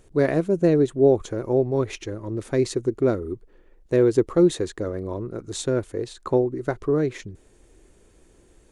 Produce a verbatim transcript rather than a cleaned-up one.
Wherever there is water or moisture on the face of the globe, there is a process going on at the surface called evaporation.